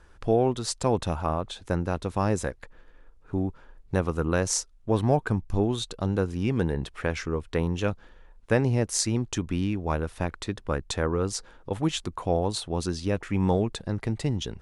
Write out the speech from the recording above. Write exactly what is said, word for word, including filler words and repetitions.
polled a stouter heart than that of Isaac, who, nevertheless, was more composed under the imminent pressure of danger than he had seemed to be while affected by terrors of which the cause was as yet remote and contingent.